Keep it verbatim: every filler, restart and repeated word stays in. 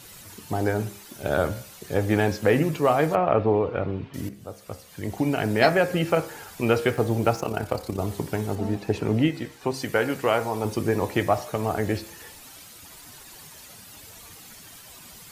meine, äh, wir nennen es Value Driver, also ähm, die, was, was für den Kunden einen Mehrwert liefert und dass wir versuchen, das dann einfach zusammenzubringen, also die Technologie die, plus die Value Driver und dann zu sehen, okay, was können wir eigentlich